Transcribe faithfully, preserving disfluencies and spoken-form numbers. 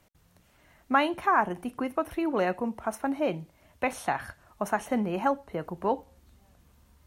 Mae'n car yn digwydd bod rhywle o gwmpas fan hyn, bellach, os all hynny helpu o gwbl.